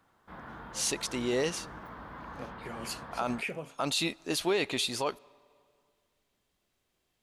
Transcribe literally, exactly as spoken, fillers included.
sixty years. Oh God! And oh God. and she it's weird because she's like